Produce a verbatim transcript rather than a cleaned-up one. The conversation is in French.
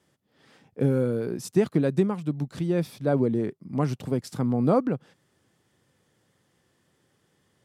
Euh, c'est-à-dire que la démarche de Boukrieff, là où elle est, moi je trouve extrêmement noble,